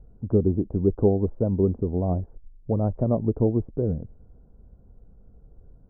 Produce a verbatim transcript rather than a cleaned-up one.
good is it to recall the semblance of life when I cannot recall the spirit?